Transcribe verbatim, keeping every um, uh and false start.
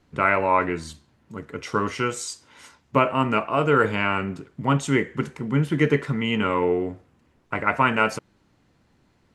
dialogue is like atrocious. But on the other hand, once we once we get to Camino, like I find that's